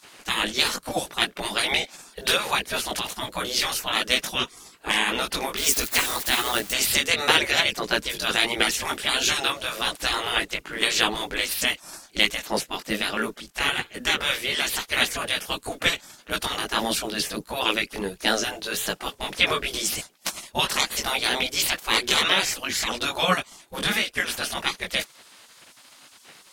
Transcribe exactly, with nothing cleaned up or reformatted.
Dans un Liécourt près de Pont-Rémy, deux voitures sont entrées en collision sur la D trois. Un automobiliste de quarante et un ans est décédé malgré les tentatives de réanimation et puis un jeune homme de vingt et un ans a été plus légèrement blessé. Il a été transporté vers l'hôpital d'Abbeville. La circulation a dû être coupée le temps d'intervention des secours avec une quinzaine de sapeurs-pompiers mobilisés. Autre accident hier midi, cette fois à Gamache, rue Charles de Gaulle, où deux véhicules se sont percutés.